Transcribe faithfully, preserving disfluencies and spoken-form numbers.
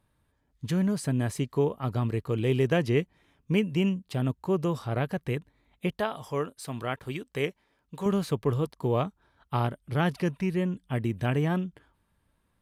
ᱡᱳᱭᱱᱚ ᱥᱚᱱᱱᱟᱥᱤ ᱠᱚ ᱟᱜᱟᱢ ᱨᱮᱠᱚ ᱞᱟᱹᱭ ᱞᱮᱫᱟ ᱡᱮ, ᱢᱤᱫ ᱫᱤᱱ ᱪᱟᱱᱚᱠᱠᱚ ᱫᱚ ᱦᱟᱨᱟ ᱠᱟᱛᱮᱫ ᱮᱴᱟᱜ ᱦᱚᱲ ᱥᱚᱢᱨᱟᱴ ᱦᱩᱭᱩᱜ ᱛᱮ ᱜᱚᱲᱚ ᱥᱚᱯᱚᱦᱚᱫ ᱠᱚᱣᱟ ᱟᱨ ᱨᱟᱡᱽᱜᱟᱹᱫᱤ ᱨᱮᱱ ᱟᱹᱰᱤ ᱫᱟᱲᱮᱭᱟᱱ